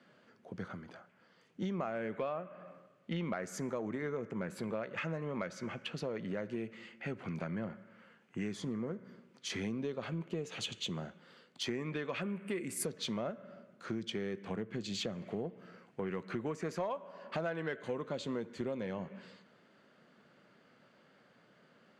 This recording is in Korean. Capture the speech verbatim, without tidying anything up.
고백합니다. 이 말과 이 말씀과 우리가 어떤 말씀과 하나님의 말씀 합쳐서 이야기해 본다면 예수님은 죄인들과 함께 사셨지만 죄인들과 함께 있었지만 그 죄에 더럽혀지지 않고 오히려 그곳에서 하나님의 거룩하심을 드러내어